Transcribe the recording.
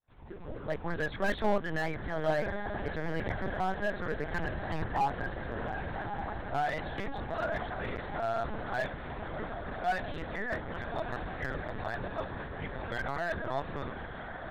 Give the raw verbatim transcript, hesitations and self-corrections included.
like, were there thresholds and now you feel like it's a really different process, or is it kind of the same process? Uh, it's changed a lot, actually. Um, I've got it easier. I think it's a lot more secure to find out people learn art, and also